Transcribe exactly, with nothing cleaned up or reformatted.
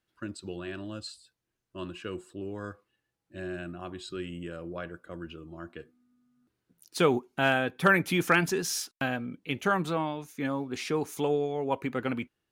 principal analysts on the show floor, and obviously uh, wider coverage of the market. So uh, turning to you, Francis, um, in terms of, you know, the show floor, what people are going to be